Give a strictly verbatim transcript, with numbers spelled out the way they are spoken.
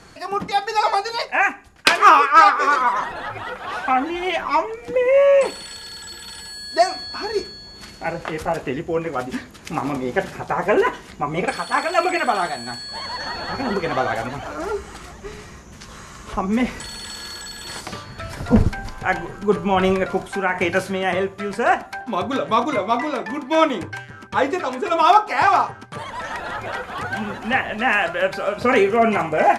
ඒක මුට්ටි අපි දාලා මදිනේ. ඈ අනේ අම්මේ. දැන් හරි. අර ඒ පාර ටෙලිෆෝන් එක වදි. මම මේකට කතා කරලා මම මේකට කතා කරලා ඔබ ගැන බලා ගන්නවා. අර ඔබ ගැන බලා ගන්නවා. අම්මේ. Uh, good morning, Kuksura Caters. May I help you, sir? Magula, Magula, Magula. Good morning. I just am saying, "Mama, kya?" Nah, nah. Sorry, wrong number.